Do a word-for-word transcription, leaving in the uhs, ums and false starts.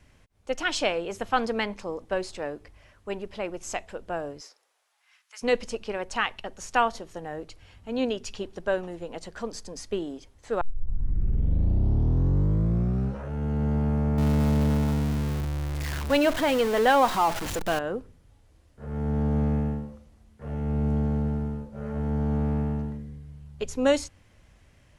Détaché is the fundamental bow stroke when you play with separate bows. There's no particular attack at the start of the note, and you need to keep the bow moving at a constant speed throughout. When you're playing in the lower half of the bow, it's most